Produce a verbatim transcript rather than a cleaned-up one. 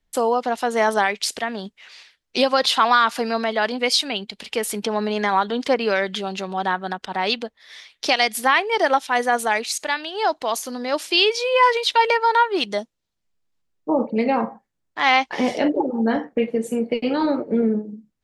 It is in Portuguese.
pessoa pra fazer as artes pra mim. E eu vou te falar, foi meu melhor investimento, porque assim, tem uma menina lá do interior de onde eu morava na Paraíba, que ela é designer, ela faz as artes pra mim, eu posto no meu feed e a gente vai levando a vida. Pô, que legal. É, É, é bom, né? Porque assim, tem um, um